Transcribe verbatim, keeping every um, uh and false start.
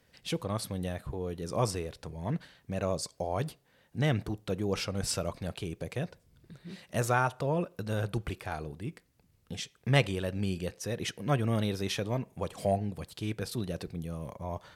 Sokan azt mondják, hogy ez azért van, mert az agy nem tudta gyorsan összerakni a képeket, uh-huh. ezáltal duplikálódik, és megéled még egyszer, és nagyon olyan érzésed van, vagy hang, vagy kép, ezt tudjátok, hogy a, a